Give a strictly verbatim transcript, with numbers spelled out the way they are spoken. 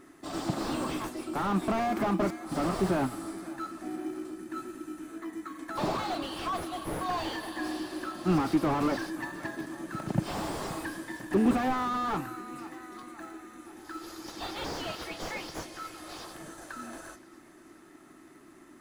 Kampret, kampret. Gak ngerti saya. Hmm, mati tuh Harley. Tunggu saya.